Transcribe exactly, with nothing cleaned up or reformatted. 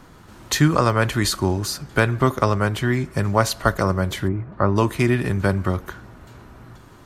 Two elementary schools, Benbrook Elementary and West Park Elementary, are located in Benbrook.